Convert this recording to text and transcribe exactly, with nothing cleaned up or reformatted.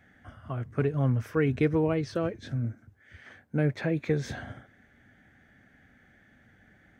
I put it on the free giveaway sites and no takers.